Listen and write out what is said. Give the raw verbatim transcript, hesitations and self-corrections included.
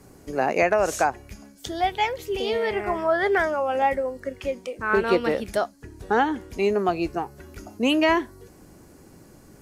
இடம் இருக்கா? சில டைம்ஸ் லீவ் இருக்கும்போது நாங்க விளையாடுவோம் கிரிக்கெட். நானும் மகிதோ. ஆ நீனும் மகிதோ. நீங்க?